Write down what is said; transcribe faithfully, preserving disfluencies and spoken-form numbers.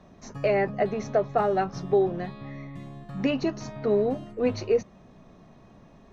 and a distal phalanx bone. Digits two, which is